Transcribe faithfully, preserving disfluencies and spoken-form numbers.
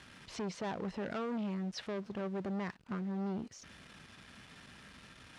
She sat with her own hands folded over the mat on her knees.